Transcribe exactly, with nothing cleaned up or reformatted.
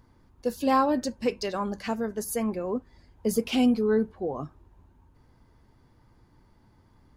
The flower depicted on the cover of the single is a kangaroo paw.